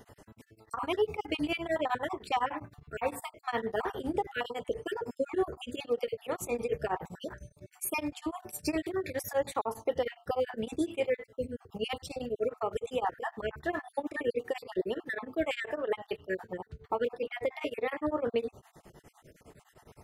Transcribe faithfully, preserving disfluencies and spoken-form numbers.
அமெரிக்க பில்லியனரான jack Isaacman தான் இந்த பயணத்துக்கு முழு நிதி உதவியும் செஞ்சிருக்காரு. சென்ட் ஜூட் சில்ட்ரன் ரிசர்ச் ஹாஸ்பிட்டலுக்கு நிதி திரட்டும் முயற்சியின் ஒரு பகுதியாக மற்ற மூன்று இருக்கைகளையும் நன்கொடையாக வழங்கியிருக்காங்க. அவர் கிட்டத்தட்ட இருநூறு மில்லியன்